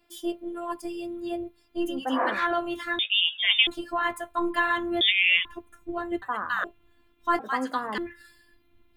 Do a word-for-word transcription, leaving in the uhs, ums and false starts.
คิดโน้ตจะเย็นๆจริงๆปัญหาเรามีทางที่เขาอาจจะต้องการเวลาทบทวนหรือเปล่าเขาอาจจะต้องการ